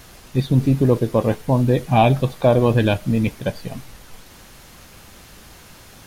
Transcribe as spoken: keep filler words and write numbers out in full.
Es un título que corresponde a altos cargos de la administración.